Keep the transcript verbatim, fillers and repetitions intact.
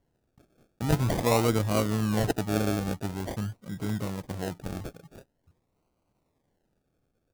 I'm making forward to having more stability in the position and doing that with the whole process.